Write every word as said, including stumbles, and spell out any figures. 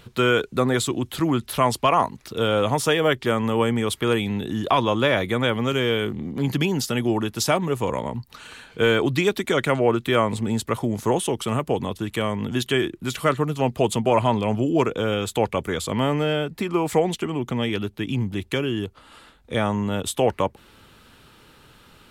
Den är så otroligt transparent. Han säger verkligen och är med och spelar in i alla lägen, även när det, inte minst när det går lite sämre för honom. Och det tycker jag kan vara lite grann som en inspiration för oss också, den här podden. Att vi kan, vi ska, det ska självklart inte vara en podd som bara handlar om vår startupresa, men till och från ska vi nog kunna ge lite inblickar i en startup.